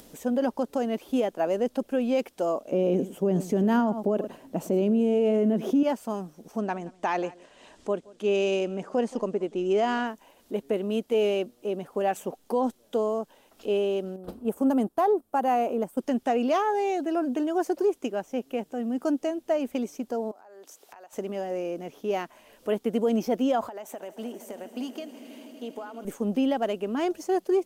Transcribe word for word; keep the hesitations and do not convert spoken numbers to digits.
La reducción de los costos de energía a través de estos proyectos eh, subvencionados por la Seremi de Energía son fundamentales porque mejora su competitividad, les permite eh, mejorar sus costos eh, y es fundamental para la sustentabilidad de, de lo, del negocio turístico. Así es que estoy muy contenta y felicito al, a la Seremi de Energía por este tipo de iniciativas. Ojalá se, repli, se repliquen y podamos difundirla para que más empresarios turísticos